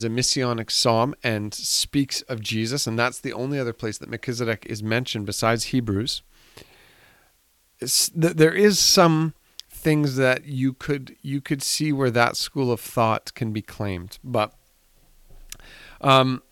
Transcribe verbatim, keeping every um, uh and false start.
a messianic psalm and speaks of Jesus, and that's the only other place that Melchizedek is mentioned besides Hebrews. It's, there is some things that you could you could see where that school of thought can be claimed, but um,